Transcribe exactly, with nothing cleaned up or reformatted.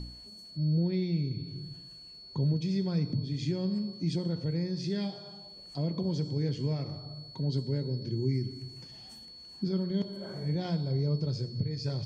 muy, con muchísima disposición, hizo referencia a ver cómo se podía ayudar, cómo se podía contribuir. Esa reunión era general, había otras empresas